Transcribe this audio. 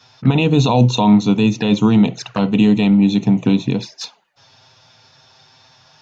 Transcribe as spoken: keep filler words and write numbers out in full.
Many of his old songs are these days remixed by video game music enthusiasts.